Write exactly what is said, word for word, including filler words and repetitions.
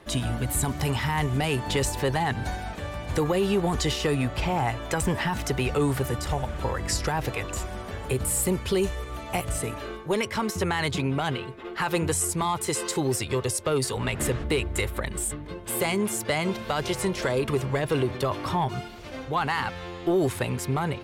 to you with something handmade just for them. The way you want to show you care doesn't have to be over the top or extravagant. It's simply Etsy. When it comes to managing money, having the smartest tools at your disposal makes a big difference. Send, spend, budget and trade with Revolut dot com. One app, all things money.